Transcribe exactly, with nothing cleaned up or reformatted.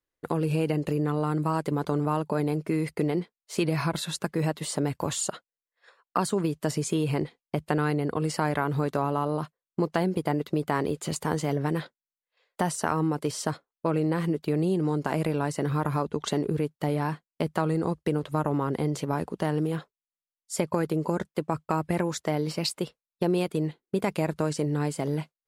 oli heidän rinnallaan vaatimaton valkoinen kyyhkynen sideharsosta kyhätyssä mekossa. Asu viittasi siihen, että nainen oli sairaanhoitoalalla, mutta en pitänyt mitään itsestään selvänä. Tässä ammatissa olin nähnyt jo niin monta erilaisen harhautuksen yrittäjää, että olin oppinut varomaan ensivaikutelmia. Sekoitin korttipakkaa perusteellisesti ja mietin, mitä kertoisin naiselle,